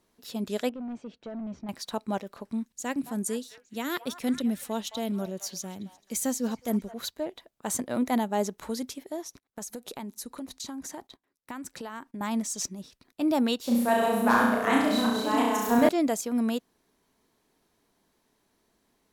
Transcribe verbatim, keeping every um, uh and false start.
Mädchen, die regelmäßig Germany's Next Topmodel gucken, sagen von sich, ja, ich könnte mir vorstellen, Model zu sein. Ist das überhaupt ein Berufsbild, was in irgendeiner Weise positiv ist, was wirklich eine Zukunftschance hat? Ganz klar, nein, ist es nicht. In der Mädchenförderung waren wir eigentlich schon bereit zu vermitteln, dass junge Mädchen